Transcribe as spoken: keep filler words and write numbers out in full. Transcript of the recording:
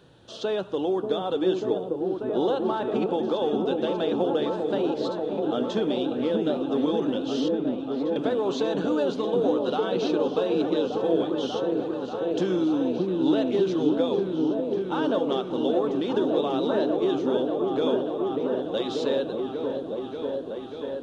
Saith the Lord God of Israel, let my people go, that they may hold a feast unto me in the wilderness. And Pharaoh said, who is the Lord that I should obey his voice to let Israel go? I know not the Lord, neither will I let Israel go. They said,